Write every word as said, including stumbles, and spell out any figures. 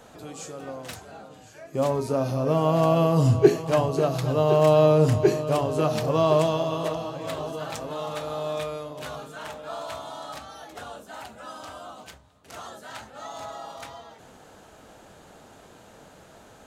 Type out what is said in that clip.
Ya Zahra, Ya Zahra, Ya Zahra.